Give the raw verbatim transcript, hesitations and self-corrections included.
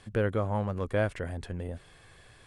Better go home and look after Antonia.